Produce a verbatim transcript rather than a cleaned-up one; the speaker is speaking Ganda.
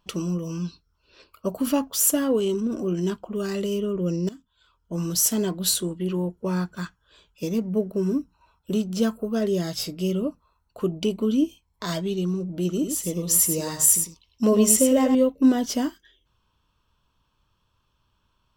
tumulumu. Okuva ku ssaawa emu olunaku lwa leero lwonna omusana gusuubirwa okwaka era ebbugumu lijja kuba lya kigero ku diguli abiri mu bbiri Celsius. Mu biseera by'okumakya